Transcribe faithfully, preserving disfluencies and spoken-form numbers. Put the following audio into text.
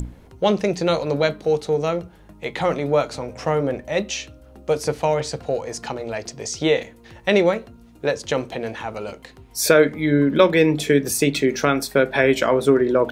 One thing to note on the web portal though, it currently works on Chrome and Edge, but Safari support is coming later this year. Anyway, let's jump in and have a look. So you log into the C two transfer page. I was already logged